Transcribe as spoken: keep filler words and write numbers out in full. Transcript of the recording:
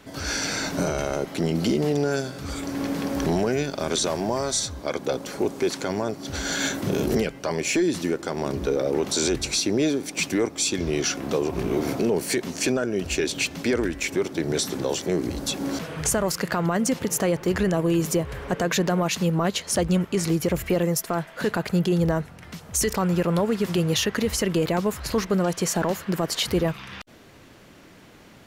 Княгинина, мы, Арзамас, Ардатов. Вот пять команд. Нет, там еще есть две команды, а вот из этих семи в четверку сильнейших должны, ну, в финальную часть, первое и четвертое место должны выйти. Саровской команде предстоят игры на выезде, а также домашний матч с одним из лидеров первенства – ХК Княгинина. Светлана Ярунова, Евгений Шикарев, Сергей Рябов. Служба новостей Саров, двадцать четыре.